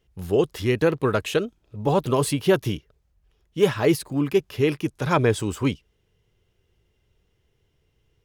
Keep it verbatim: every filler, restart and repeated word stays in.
वो theatre production बहुत नौसिखिया थी। ये हाई स्कूल के खेल की तरह महसूस हुई।